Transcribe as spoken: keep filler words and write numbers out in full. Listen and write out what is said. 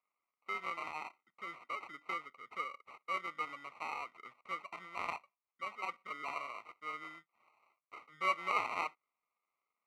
even uh, to especially physical touch, other than the massages, because I'm not, that's like the last thing, but no,